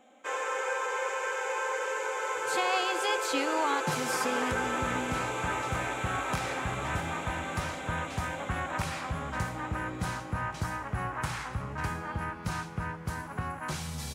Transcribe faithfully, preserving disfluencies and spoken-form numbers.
Change that you want to see.